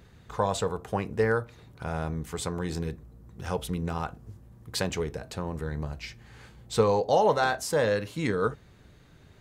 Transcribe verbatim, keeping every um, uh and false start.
crossover point there. Um, for some reason, it helps me not accentuate that tone very much. So all of that said here,